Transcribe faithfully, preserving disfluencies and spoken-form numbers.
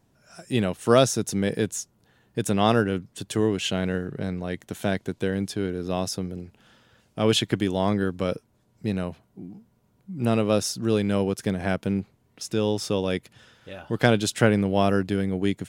you know, for us, it's it's it's an honor to, to tour with Shiner, and like the fact that they're into it is awesome. And I wish it could be longer, but you know, none of us really know what's going to happen still. So like, yeah. we're kind of just treading the water, doing a week of